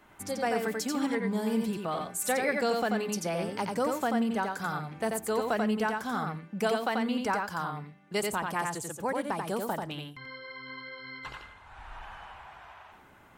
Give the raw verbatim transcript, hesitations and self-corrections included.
by over two hundred million people. Start your GoFundMe today at GoFundMe dot com. That's GoFundMe dot com. GoFundMe dot com. This podcast is supported by GoFundMe.